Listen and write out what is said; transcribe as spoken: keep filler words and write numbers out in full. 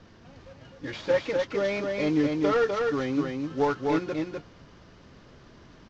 Your second, second string and your, and your third, third string work, work in the, in the